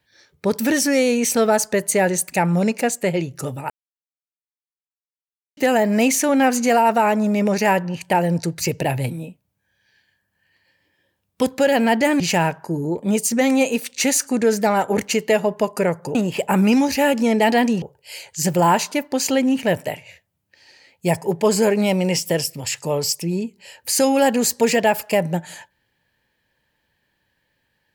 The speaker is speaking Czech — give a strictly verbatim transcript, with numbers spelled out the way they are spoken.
Potvrzuje její slova specialistka Monika Stehlíková. Učitelé nejsou na vzdělávání mimořádných talentů připraveni. Podpora nadaných žáků nicméně i v Česku doznala určitého pokroku a mimořádně nadaných, zvláště v posledních letech. Jak upozorňuje Ministerstvo školství, v souladu s požadavkem